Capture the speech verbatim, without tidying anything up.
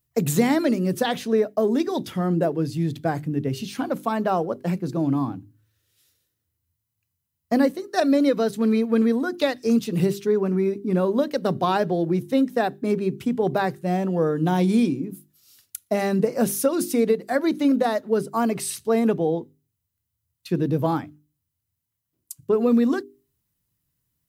examining. It's actually a legal term that was used back in the day. She's trying to find out what the heck is going on. And I think that many of us, when we when we look at ancient history, when we you know look at the Bible, we think that maybe people back then were naive and they associated everything that was unexplainable to the divine. But when we look